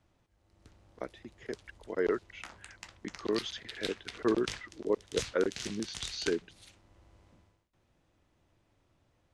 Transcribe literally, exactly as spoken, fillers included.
But he kept quiet, because he had heard what the alchemist said.